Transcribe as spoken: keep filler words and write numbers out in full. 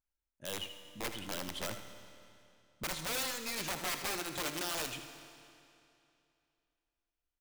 as what's his name would say. But it's very unusual for a president to acknowledge